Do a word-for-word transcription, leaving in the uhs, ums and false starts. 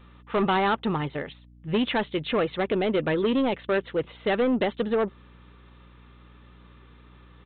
From Bioptimizers, the trusted choice recommended by leading experts with seven best absorbed